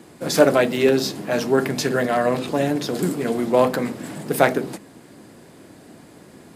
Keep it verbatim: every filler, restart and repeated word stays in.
a set of ideas as we're considering our own plan. So we, you know, we welcome the fact that